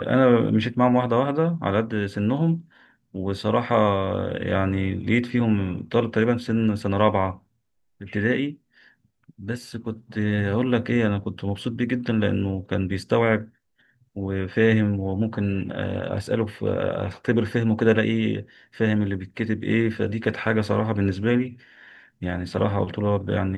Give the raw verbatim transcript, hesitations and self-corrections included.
انا مشيت معاهم واحده واحده على قد سنهم. وصراحه يعني لقيت فيهم طالب تقريبا في سن سنه رابعه ابتدائي. بس كنت اقول لك ايه، انا كنت مبسوط بيه جدا لانه كان بيستوعب وفاهم، وممكن آه، اساله في آه، اختبر فهمه كده الاقيه فاهم اللي بيتكتب ايه. فدي كانت حاجه صراحه بالنسبه لي، يعني صراحه قلت له يا رب يعني